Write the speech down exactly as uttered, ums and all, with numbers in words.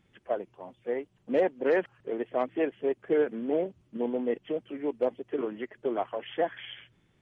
pas les conseils. Mais bref, l'essentiel, c'est que nous, nous nous mettions toujours dans cette logique de la recherche